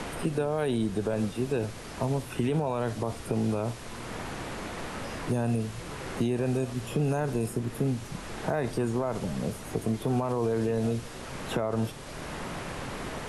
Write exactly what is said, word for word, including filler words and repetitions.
daha iyiydi bence de. Ama film olarak baktığımda yani diğerinde bütün neredeyse bütün herkes vardı. Yani. Bütün Marvel evlerini çağırmış